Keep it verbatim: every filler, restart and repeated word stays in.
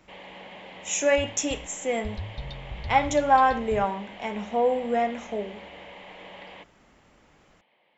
Shui Tit Sin, Angela Leong and Ho Yuen Hoe.